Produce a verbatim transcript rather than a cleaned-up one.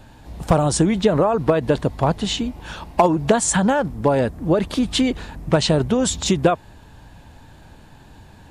فرانسوي جنرال باید دلته پاتې شي او دا سند باید ورکړي چې بشردوست چې دا